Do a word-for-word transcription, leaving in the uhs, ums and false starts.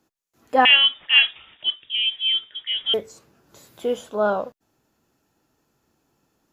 Guys, it's too slow.